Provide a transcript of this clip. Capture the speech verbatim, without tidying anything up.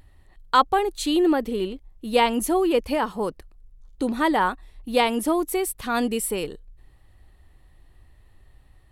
आपण चीनमधील यँगझोउ येथे आहोत, तुम्हाला यँगझोउचे स्थान दिसेल.